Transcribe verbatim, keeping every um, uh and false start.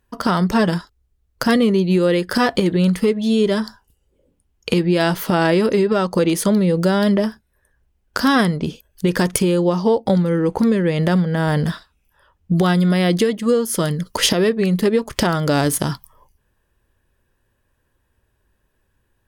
Kampala kandi niryoreka ebintu ebyira ebyafaayo ebi baakoriise omu Uganda kandi rikateehwaho omuri rukumi rwenda munaana bwanyuma ya George Wilson kushaba ebintu eby'okutangaaza